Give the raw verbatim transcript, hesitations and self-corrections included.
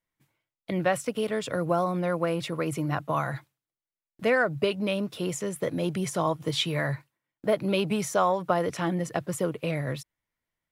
Investigators are well on their way to raising that bar. There are big-name cases that may be solved this year, that may be solved by the time this episode airs.